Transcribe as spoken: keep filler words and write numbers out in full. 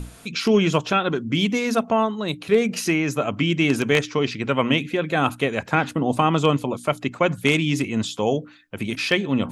Show you're chatting about B-days, apparently. Craig says that a B-day is the best choice you could ever make for your gaff. Get the attachment off Amazon for like fifty quid. Very easy to install. If you get shite on your